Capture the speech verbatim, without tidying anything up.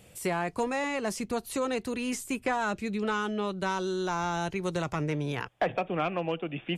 Com'è la situazione turistica a più di un anno dall'arrivo della pandemia? È stato un anno molto difficile